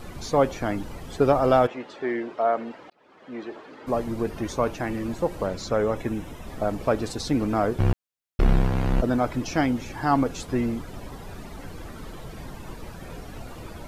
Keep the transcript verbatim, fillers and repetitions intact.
sidechain. So that allows you to um, use it like you would do sidechaining in software. So I can um, play just a single note, and then I can change how much the